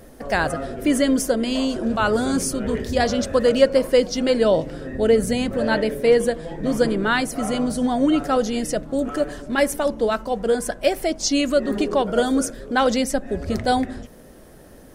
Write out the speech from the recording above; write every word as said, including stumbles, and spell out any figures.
Casa. Fizemos também um balanço do que a gente poderia ter feito de melhor. Por exemplo, na defesa dos animais, fizemos uma única audiência pública, mas faltou a cobrança efetiva do que cobramos na audiência pública. Então,